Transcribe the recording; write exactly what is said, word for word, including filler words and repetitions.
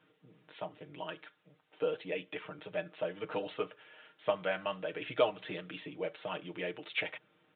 something like thirty-eight different events over the course of Sunday and Monday. But if you go on the T M B C website, you'll be able to check